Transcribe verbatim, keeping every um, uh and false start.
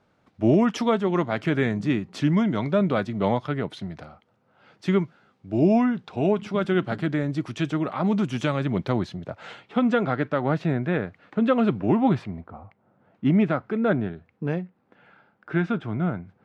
뭘 추가적으로 밝혀야 되는지 질문 명단도 아직 명확하게 없습니다. 지금 뭘 더 추가적으로 밝혀야 되는지 구체적으로 아무도 주장하지 못하고 있습니다. 현장 가겠다고 하시는데 현장 가서 뭘 보겠습니까? 이미 다 끝난 일. 네. 그래서 저는